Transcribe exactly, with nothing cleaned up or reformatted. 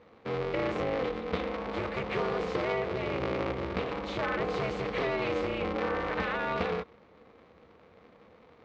Trying to chase the crazy.